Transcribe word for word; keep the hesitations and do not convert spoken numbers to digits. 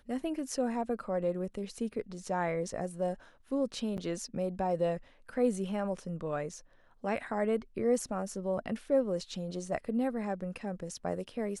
Nothing could so have accorded with their secret desires as the fool changes made by the crazy Hamilton boys, light-hearted, irresponsible, and frivolous changes that could never have been compassed by the Carey